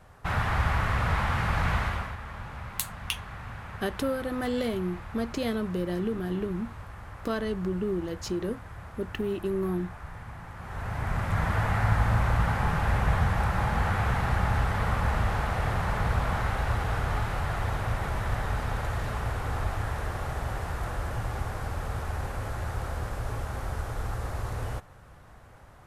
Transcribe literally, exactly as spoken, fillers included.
Ature maleng ma tyene obedo alum alum pote blue lacido otwi i ngom.